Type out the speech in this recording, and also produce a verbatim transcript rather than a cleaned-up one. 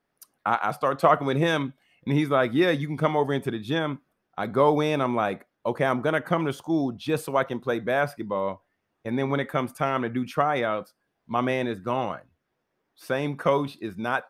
I, I start talking with him, and he's like, yeah, you can come over into the gym. I go in, I'm like, okay, I'm going to come to school just so I can play basketball. And then when it comes time to do tryouts, my man is gone. Same coach is not